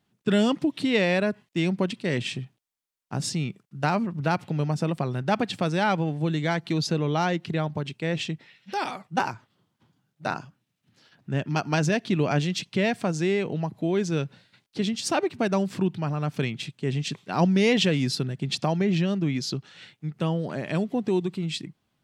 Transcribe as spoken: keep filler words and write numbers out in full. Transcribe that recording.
trampo que era ter um podcast. Assim, dá, dá como o Marcelo fala, né? Dá pra te fazer, ah, vou, vou ligar aqui o celular e criar um podcast? Dá. Dá. Dá. Né? Mas, mas é aquilo, a gente quer fazer uma coisa que a gente sabe que vai dar um fruto mais lá na frente, que a gente almeja isso, né? Que a gente tá almejando isso. Então, é, é um conteúdo que a gente...